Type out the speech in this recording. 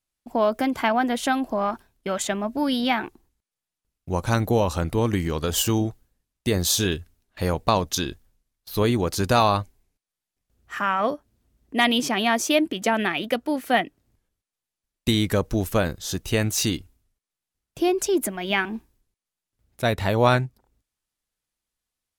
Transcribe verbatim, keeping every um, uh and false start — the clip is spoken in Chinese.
活跟台湾的生活有什么不一样？我看过很多旅游的书、电视，还有报纸，所以我知道啊。好，那你想要先比较哪一个部分？第一个部分是天气。天气怎么样？在台湾，